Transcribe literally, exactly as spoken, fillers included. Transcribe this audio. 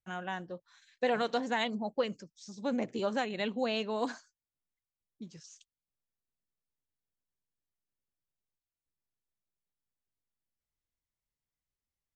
hablando, pero no todos están en el mismo cuento, entonces, pues metidos ahí en el juego, y yo,